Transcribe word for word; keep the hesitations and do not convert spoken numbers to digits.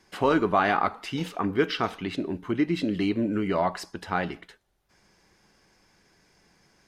Folge war er aktiv am wirtschaftlichen und politischen Leben New Yorks beteiligt.